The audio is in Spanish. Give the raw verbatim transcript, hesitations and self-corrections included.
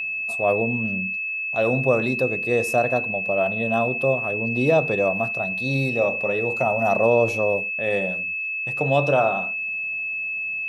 o algún, algún pueblito que quede cerca como para venir en auto algún día, pero más tranquilos, por ahí buscan algún arroyo. Eh, es como otra.